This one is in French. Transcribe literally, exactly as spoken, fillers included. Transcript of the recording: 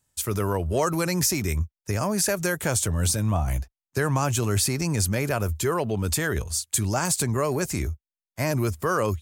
For their award-winning seating, they always have their customers in mind. Their modular seating is made out of durable materials to last and grow with you. And with Burrow,